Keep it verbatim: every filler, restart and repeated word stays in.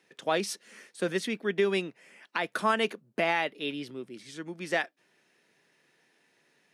twice. So this week we're doing iconic bad eighties movies. These are movies that